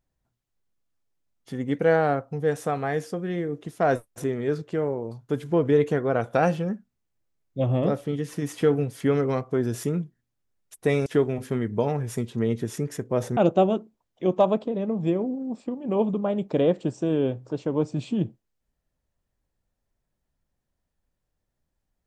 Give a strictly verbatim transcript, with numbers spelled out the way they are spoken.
Te liguei pra conversar mais sobre o que fazer mesmo, que eu tô de bobeira aqui agora à tarde, né? Tô a Aham. fim de assistir algum filme, alguma coisa assim. Você tem assistido algum filme bom recentemente, assim, que você possa me... Cara, eu tava, eu tava querendo ver o filme novo do Minecraft. Você, você chegou a assistir?